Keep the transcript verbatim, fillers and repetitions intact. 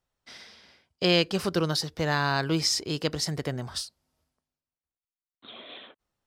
Eh, ¿qué futuro nos espera, Luis, y qué presente tenemos?